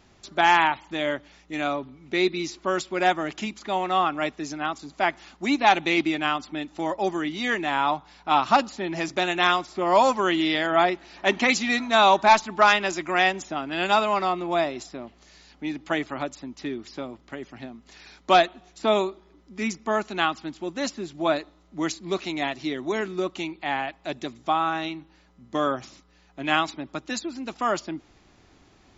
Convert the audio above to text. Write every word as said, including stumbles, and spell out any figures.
bath, their, you know, baby's first whatever. It keeps going on, right, these announcements. In fact, we've had a baby announcement for over a year now. Uh, Hudson has been announced for over a year, right? In case you didn't know, Pastor Brian has a grandson and another one on the way. So we need to pray for Hudson too. So pray for him. But so these birth announcements, well, this is what we're looking at here. We're looking at a divine birth announcement. But this wasn't the first. And